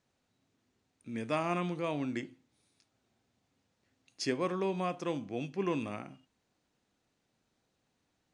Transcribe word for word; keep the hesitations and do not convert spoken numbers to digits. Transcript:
నిదానముగా ఉండి చివరిలో మాత్రం వంపులున్న